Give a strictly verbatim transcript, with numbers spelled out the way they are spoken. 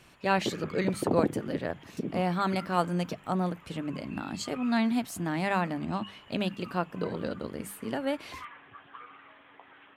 yaşlılık, ölüm sigortaları, e, hamile kaldığındaki analık primi denilen şey, bunların hepsinden yararlanıyor. Emeklilik hakkı da oluyor dolayısıyla ve